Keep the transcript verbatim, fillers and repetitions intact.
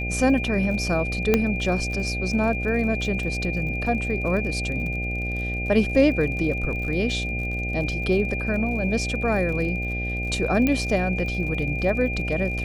The senator himself, to do him justice, was not very much interested in the country or the stream, but he favored the appropriation, and he gave the colonel and Mister Brierly to understand that he would endeavor to get it